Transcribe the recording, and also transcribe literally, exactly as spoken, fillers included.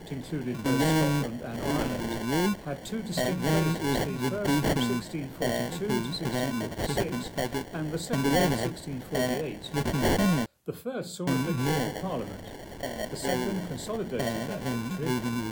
including both Scotland and Ireland, had two distinct phases, the first from sixteen forty-two to sixteen forty-six, and the second from sixteen forty-eight. The first saw a victory in Parliament, the second consolidated that victory